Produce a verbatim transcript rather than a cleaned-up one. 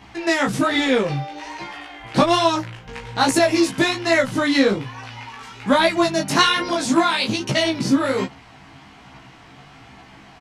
In there for you. Come on. I said he's been there for you. Right when the time was right, he came through.